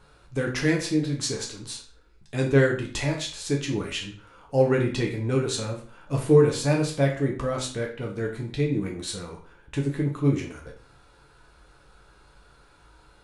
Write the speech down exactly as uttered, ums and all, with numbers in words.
their transient existence, and their detached situation, already taken notice of, afford a satisfactory prospect of their continuing so to the conclusion of it.